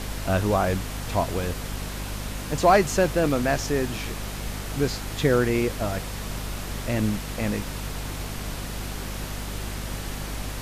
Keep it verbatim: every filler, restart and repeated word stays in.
uh, who I had taught with. And so I had sent them a message, this charity, uh, and and it